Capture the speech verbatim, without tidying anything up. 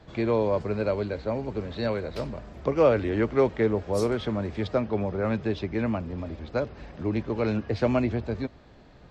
Quiero aprender a bailar samba porque me enseña a bailar samba. ¿Por qué va a haber lío? Yo creo que los jugadores se manifiestan como realmente se quieren manifestar. Lo único que esa manifestación